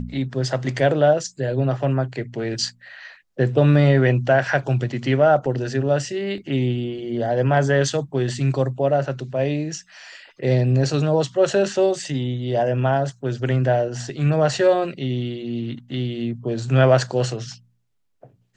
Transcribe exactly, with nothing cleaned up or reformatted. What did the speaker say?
y pues aplicarlas de alguna forma que pues te tome ventaja competitiva, por decirlo así, y además de eso, pues incorporas a tu país en esos nuevos procesos y además pues brindas innovación y, y pues nuevas cosas.